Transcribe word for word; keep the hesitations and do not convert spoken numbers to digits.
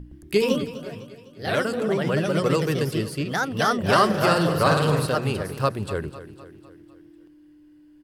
King లడఖ్ను మళ్ళీ బలోపేతం చేసి నామ్గ్యాల్ రాజవంశాన్ని స్థాపించాడు.